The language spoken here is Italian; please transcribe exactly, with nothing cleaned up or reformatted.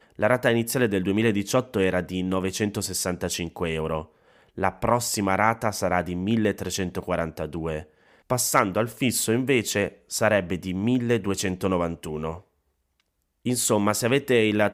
La rata iniziale del duemiladiciotto era di novecentosessantacinque euro, la prossima rata sarà di milletrecentoquarantadue, passando al fisso invece sarebbe di milleduecentonovantuno. Insomma, se avete il